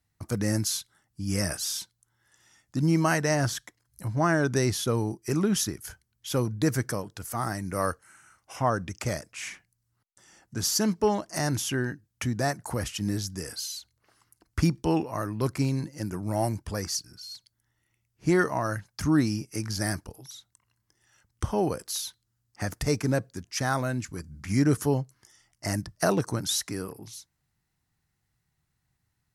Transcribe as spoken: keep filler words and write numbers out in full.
Confidence, yes. Then you might ask, why are they so elusive, so difficult to find, or hard to catch? The simple answer to that question is this: people are looking in the wrong places. Here are three examples. Poets have taken up the challenge with beautiful and eloquent skills.